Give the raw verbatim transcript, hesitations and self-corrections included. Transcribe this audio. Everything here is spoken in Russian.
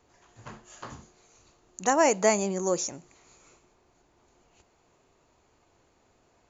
давай даня милохин